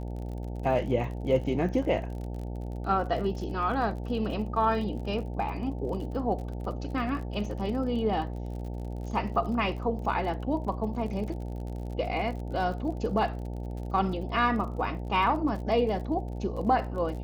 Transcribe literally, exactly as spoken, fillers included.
À, dạ, dạ chị nói trước ạ. Ờ, tại vì chị nói là khi mà em coi những cái bảng của những cái hộp thực phẩm chức năng á, em sẽ thấy nó ghi là sản phẩm này không phải là thuốc và không thay thế thức để uh, thuốc chữa bệnh. Còn những ai mà quảng cáo mà đây là thuốc chữa bệnh rồi